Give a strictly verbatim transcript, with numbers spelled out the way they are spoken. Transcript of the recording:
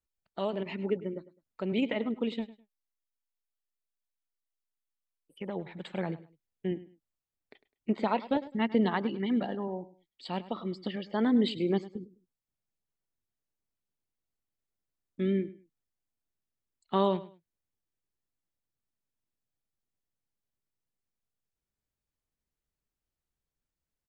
اه، ده انا بحبه جدا، ده كان بيجي تقريبا كل شويه كده، وبحب اتفرج عليه. مم. انت عارفه، سمعت ان عادل امام بقاله مش عارفه خمستاشر سنه مش بيمثل. امم. اه.